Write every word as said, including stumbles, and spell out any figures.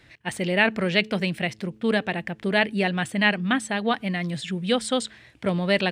acelerar proyectos de infraestructura para capturar y almacenar más agua en años lluviosos, promover la